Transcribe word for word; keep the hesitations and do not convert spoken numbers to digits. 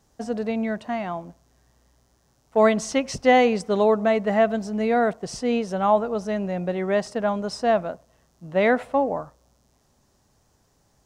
visited in your town. For in six days the Lord made the heavens and the earth, the seas, and all that was in them, but He rested on the seventh. Therefore,